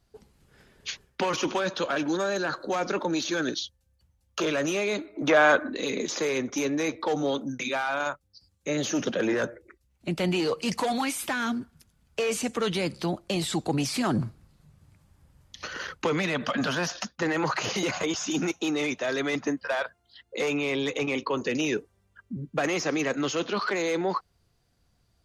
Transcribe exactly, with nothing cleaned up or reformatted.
Por supuesto, alguna de las cuatro comisiones que la niegue ya eh, se entiende como negada en su totalidad. Entendido. ¿Y cómo está ese proyecto en su comisión? Pues mire, entonces tenemos que ya ahí sí inevitablemente entrar en el, en el contenido. Vanessa, mira, nosotros creemos